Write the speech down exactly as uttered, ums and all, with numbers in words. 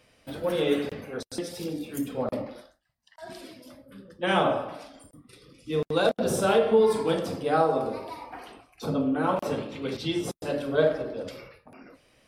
twenty-eight, verse sixteen through twenty. Now, the eleven disciples went to Galilee, to the mountain to which Jesus had directed them.